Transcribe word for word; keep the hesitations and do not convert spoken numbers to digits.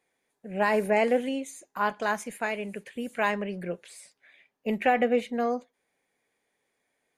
Rivalries are classified into three primary groups: intradivisional,